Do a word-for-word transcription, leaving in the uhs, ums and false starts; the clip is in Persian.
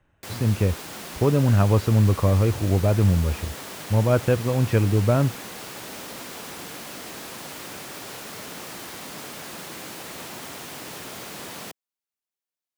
هستیم که خودمون حواسمون به کارهای خوب و بدمون باشه. ما باید طبق اون چهل و دو بند